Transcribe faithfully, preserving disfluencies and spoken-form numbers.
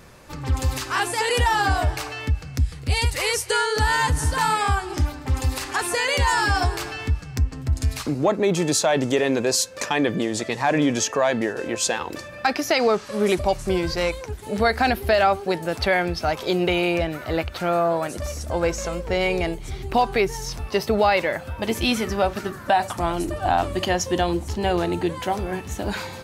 I set it up. It is the last song. I set it up. What made you decide to get into this kind of music, and how did you describe your, your sound? I could say we're really pop music. We're kind of fed up with the terms like indie and electro, and it's always something, and pop is just wider. But it's easy to work with the background uh, because we don't know any good drummer, so...